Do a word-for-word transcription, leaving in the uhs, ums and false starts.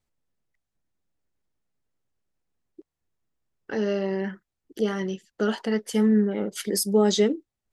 آه يعني بروح تلات أيام في الأسبوع جيم.